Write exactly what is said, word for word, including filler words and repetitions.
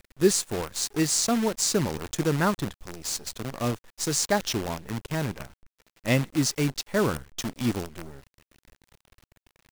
This force is somewhat similar to the mounted police system of Saskatchewan in Canada, and is a terror to evildoers.